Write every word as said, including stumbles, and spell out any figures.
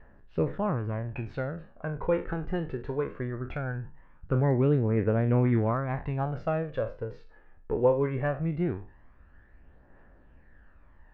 So far as I am concerned, I'm quite contented to wait for your return, the more willingly that I know you are acting on the side of justice. But what would you have me do?"